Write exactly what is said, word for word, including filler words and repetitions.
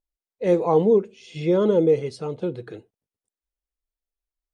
Ev amûr, jiyana me hêsantir dikin.